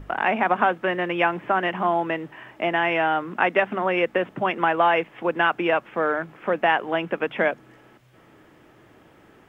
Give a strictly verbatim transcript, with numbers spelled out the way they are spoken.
I have a husband and a young son at home, and and I um I definitely at this point in my life would not be up for for that length of a trip.